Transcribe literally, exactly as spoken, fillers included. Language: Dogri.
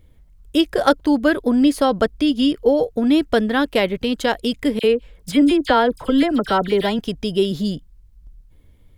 इक अक्तूबर उन्नी सौ बत्ती गी ओह् उ'नें पंदरां कैडटें चा इक हे जिं'दी ताल खु'ल्ले मकाबले राहें कीती गेई ही।